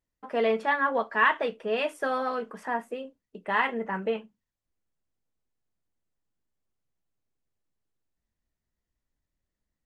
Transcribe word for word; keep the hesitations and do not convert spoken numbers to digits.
que le echan aguacate y queso y cosas así, y carne también.